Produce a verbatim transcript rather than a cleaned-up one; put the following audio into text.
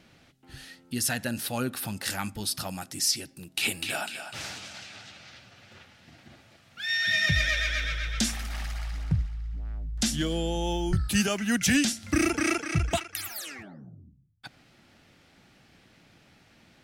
Ihr seid ein Volk von Krampus traumatisierten Kindern. Yo, T W G. Brr, brr.